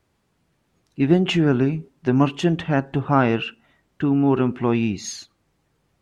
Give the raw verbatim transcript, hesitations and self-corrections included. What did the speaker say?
Eventually, the merchant had to hire two more employees.